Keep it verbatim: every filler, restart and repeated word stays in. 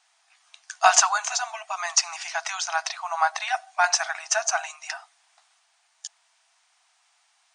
Els següents desenvolupaments significatius de la trigonometria van ser realitzats a l'Índia.